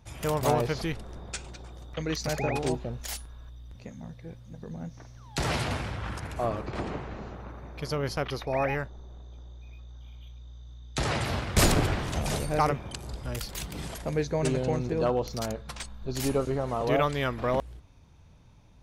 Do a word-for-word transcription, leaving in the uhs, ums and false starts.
Hit one for nice. one fifty. Somebody sniped that wall. Can't mark it. Never mind. Oh, okay. Can somebody snipe this wall right here? Uh, Got him. Nice. Somebody's going the, in the cornfield. Double snipe. There's a dude over here on my dude left. Dude on the umbrella.